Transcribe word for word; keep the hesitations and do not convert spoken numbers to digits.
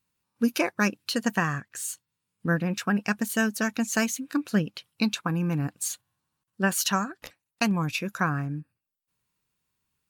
We get right to the facts. Murder in twenty episodes are concise and complete in twenty minutes. Less talk and more true crime.